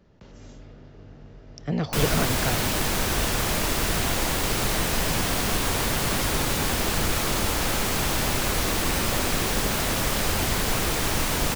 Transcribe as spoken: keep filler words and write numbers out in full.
Она хулиганка.